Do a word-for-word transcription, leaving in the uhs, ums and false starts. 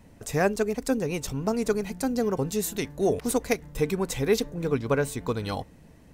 제한적인 핵전쟁이 전방위적인 핵전쟁으로 번질 수도 있고 후속 핵, 대규모 재래식 공격을 유발할 수 있거든요.